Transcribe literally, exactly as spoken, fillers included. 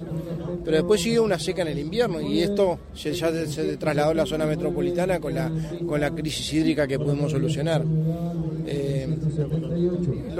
Pero después sigue una seca en el invierno y esto ya se, se trasladó a la zona metropolitana con la, con la crisis hídrica que pudimos solucionar. Eh,